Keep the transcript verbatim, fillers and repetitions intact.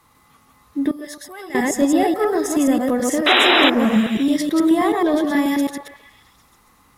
Tu escuela sería conocida por ser conservadora y estudiar a los maestros.